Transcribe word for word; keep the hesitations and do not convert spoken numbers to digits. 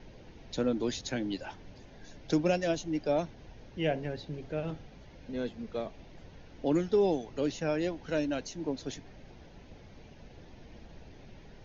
저는 노시창입니다. 두 분 안녕하십니까? 예, 안녕하십니까? 안녕하십니까? 오늘도 러시아의 우크라이나 침공 소식